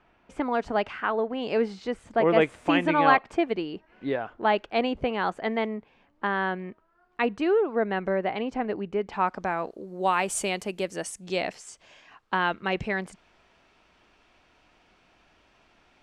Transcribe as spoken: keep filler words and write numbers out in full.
similar to like Halloween. It was just like or a like seasonal activity. Yeah. Like anything else. And then um, I do remember that anytime that we did talk about why Santa gives us gifts, uh, my parents